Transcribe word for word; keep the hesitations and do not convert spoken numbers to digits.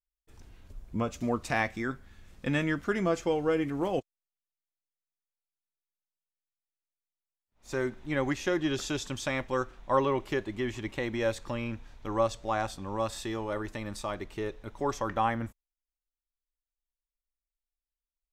much more tackier, and then you're pretty much well ready to roll. So, you know, we showed you the system sampler, our little kit that gives you the K B S clean, the rust blast and the rust seal, everything inside the kit. Of course, our diamond